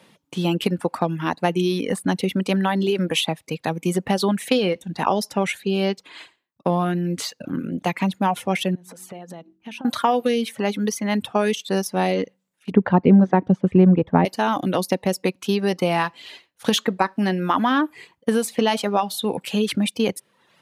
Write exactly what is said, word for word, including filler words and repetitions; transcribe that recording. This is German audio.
die ein Kind bekommen hat, weil die ist natürlich mit dem neuen Leben beschäftigt, aber diese Person fehlt und der Austausch fehlt. Und ähm, da kann ich mir auch vorstellen, dass es sehr, sehr, ja schon traurig, vielleicht ein bisschen enttäuscht ist, weil, wie du gerade eben gesagt hast, das Leben geht weiter. Und aus der Perspektive der frisch gebackenen Mama ist es vielleicht aber auch so, okay, ich möchte jetzt